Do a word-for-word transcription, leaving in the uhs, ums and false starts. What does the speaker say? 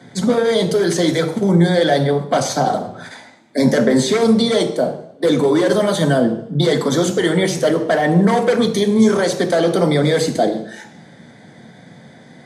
mismo evento del seis de junio del año pasado. La intervención directa del Gobierno Nacional vía el Consejo Superior Universitario para no permitir ni respetar la autonomía universitaria.